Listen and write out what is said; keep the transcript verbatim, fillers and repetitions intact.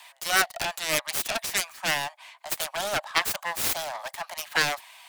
Yet, under a restructuring plan, as they weigh a possible sale, the company filed